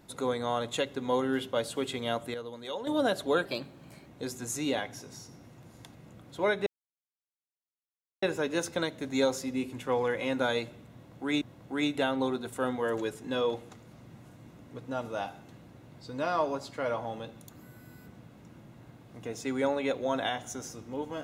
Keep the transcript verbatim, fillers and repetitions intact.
what's going on. I checked the motors by switching out the other one. The only one that's working is the Z-axis. So what I did is I disconnected the L C D controller and I re re-downloaded the firmware with no, with none of that. So now let's try to home it. Okay, see, we only get one axis of movement.